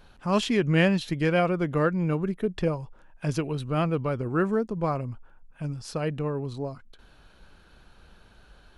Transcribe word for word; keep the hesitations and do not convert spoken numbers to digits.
How she had managed to get out of the garden nobody could tell, as it was bounded by the river at the bottom, and the side door was locked.